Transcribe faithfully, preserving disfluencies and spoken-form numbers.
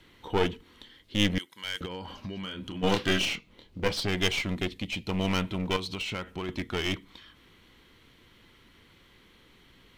hogy hívjuk meg a Momentumot, és beszélgessünk egy kicsit a Momentum gazdaságpolitikai